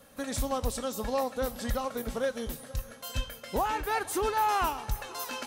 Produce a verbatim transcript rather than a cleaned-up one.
Ministro Marcos Vanland en Gigante in de vereniging. Albert Zula!